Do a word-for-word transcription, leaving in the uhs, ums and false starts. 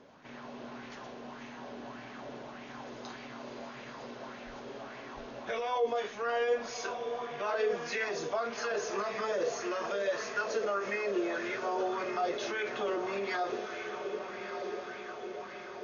Hello my friends, Barim здесь, Bances, Laves, Laves, that's in Armenian, you know, on my trip to Armenia